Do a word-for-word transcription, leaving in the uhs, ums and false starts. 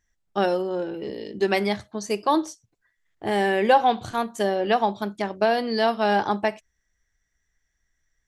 euh, de manière conséquente euh, leur empreinte, euh, leur empreinte carbone, leur euh, impact